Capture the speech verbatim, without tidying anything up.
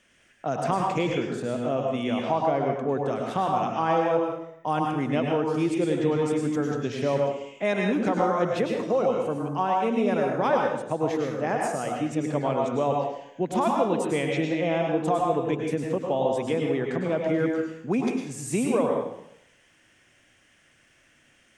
Uh, Tom Kakers uh, of the uh, Hawkeye Report dot com out of Iowa on Free Network. He's going to join us. He returns to the show. And a newcomer, uh, Jim Coyle from uh, Indiana Rivals, publisher of that site. He's going to come on as well. We'll talk a little expansion, and we'll talk a little Big Ten football as, again, we are coming up here week zero